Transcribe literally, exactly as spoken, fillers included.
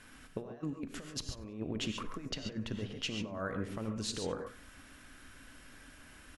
The lad leaped from his pony, which he quickly tethered to the hitching bar in front of the store.